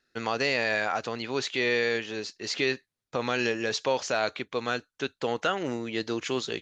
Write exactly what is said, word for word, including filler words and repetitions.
Je me demandais, euh, à ton niveau, est-ce que je- est-ce que pas mal le le sport, ça occupe pas mal tout ton temps ou il y a d'autres choses euh,